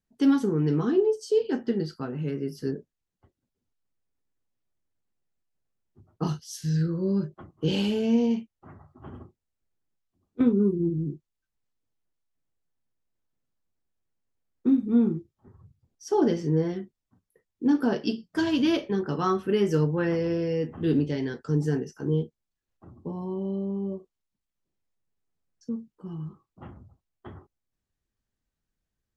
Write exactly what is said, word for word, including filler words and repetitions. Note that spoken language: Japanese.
ってますもんね。毎日やってるんですか、あれ、平日。あ、すごい。ええ、うんうんうん。うんうん。そうですね。なんか一回でなんかワンフレーズ覚えるみたいな感じなんですかね。おー、そっか。